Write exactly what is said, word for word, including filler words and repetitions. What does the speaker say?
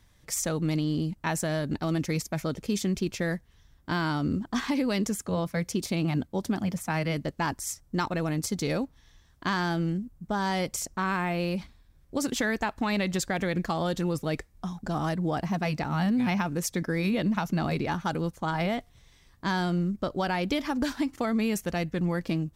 So many, as an elementary special education teacher, um, I went to school for teaching and ultimately decided that that's not what I wanted to do. Um, but I wasn't sure at that point. I just graduated college and was like, oh God, what have I done? I have this degree and have no idea how to apply it. Um, but what I did have going for me is that I'd been working